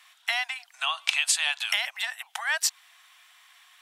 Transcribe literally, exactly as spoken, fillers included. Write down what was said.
Andy? No, can't say I do. Uh, Brett?